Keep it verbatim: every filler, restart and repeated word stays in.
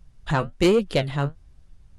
how big and how